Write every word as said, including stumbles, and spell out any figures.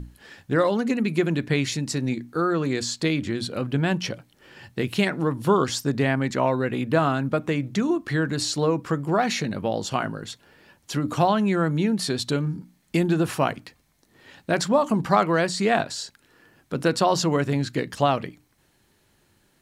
They're only going to be given to patients in the earliest stages of dementia. They can't reverse the damage already done, but they do appear to slow progression of Alzheimer's through calling your immune system into the fight. That's welcome progress, yes, but that's also where things get cloudy.